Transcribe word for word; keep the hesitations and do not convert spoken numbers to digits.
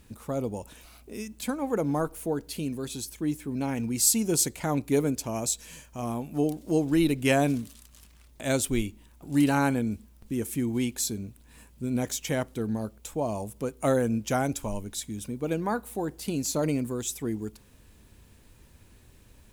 Incredible. Turn over to Mark fourteen, verses three through nine. We see this account given to us. Uh, we'll, we'll read again as we read on in be a few weeks in the next chapter, Mark twelve, but or in John twelve, excuse me. But in Mark fourteen, starting in verse three, we're